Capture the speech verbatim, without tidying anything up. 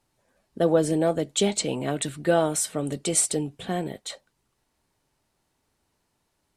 There was another jetting out of gas from the distant planet.